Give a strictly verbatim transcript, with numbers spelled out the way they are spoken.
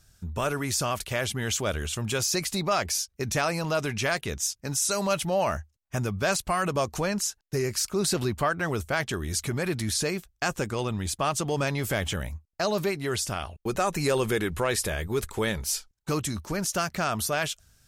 Buttery soft cashmere sweaters from just sixty bucks, Italian leather jackets, and so much more. And the best part about Quince, they exclusively partner with factories committed to safe, ethical, and responsible manufacturing. Elevate your style without the elevated price tag with Quince. Go to quince.com slash